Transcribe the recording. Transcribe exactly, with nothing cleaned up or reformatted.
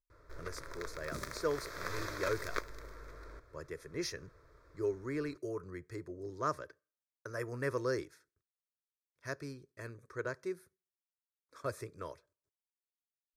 unless of course they are themselves mediocre. By definition, your really ordinary people will love it and they will never leave. Happy and productive? I think not.